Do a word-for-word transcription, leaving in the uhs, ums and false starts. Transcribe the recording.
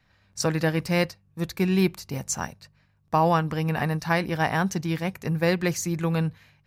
Solidarität wird gelebt derzeit. Bauern bringen einen Teil ihrer Ernte direkt in Wellblechsiedlungen.